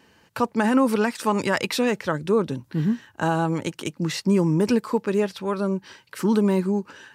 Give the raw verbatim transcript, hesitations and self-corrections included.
Ik had met hen overlegd van, ja, ik zou eigenlijk graag doordoen. Mm-hmm. Um, ik, ik moest niet onmiddellijk geopereerd worden. Ik voelde mij goed.